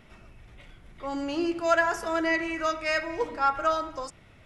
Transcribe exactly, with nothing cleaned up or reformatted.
Con mi corazón herido que busca pronto